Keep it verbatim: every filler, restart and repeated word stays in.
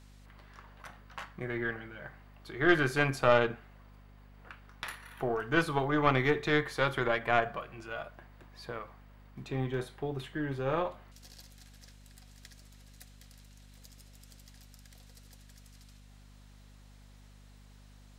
Neither here nor there. So here's this inside board. This is what we want to get to because that's where that guide button's at. So continue just to pull the screws out.